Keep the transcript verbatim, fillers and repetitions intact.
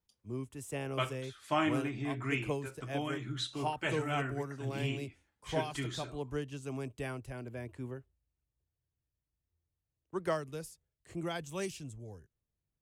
moved to San Jose. But finally he agreed the that the boy Everett, who spoke better Arabic than Langley, crossed a couple so. of bridges and went downtown to Vancouver. Regardless, congratulations, Warrior.